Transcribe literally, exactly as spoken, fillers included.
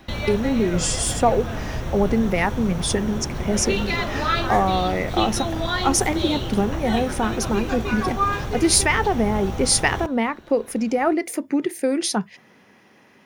endeløs sorg over den verden, min søn han skal passe ind i. Og også, også alle de her drømme, jeg havde for arbejdsmarkedet bliver. Og det er svært at være i. Det er svært at mærke på, fordi det er jo lidt forbudte følelser.